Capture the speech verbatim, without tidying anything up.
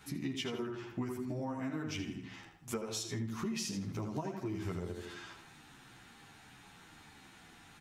each other with more energy, thus increasing the likelihood